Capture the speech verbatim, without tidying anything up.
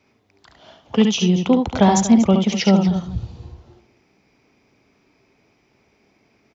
Включи ютуб красный против черных.